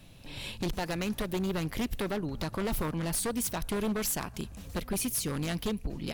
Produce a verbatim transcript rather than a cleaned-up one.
Il pagamento avveniva in criptovaluta con la formula soddisfatti o rimborsati, perquisizioni anche in Puglia.